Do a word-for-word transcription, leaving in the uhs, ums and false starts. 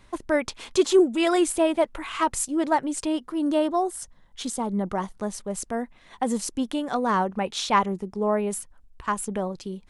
Cuthbert, did you really say that perhaps you would let me stay at Green Gables? She said in a breathless whisper, as if speaking aloud might shatter the glorious possibility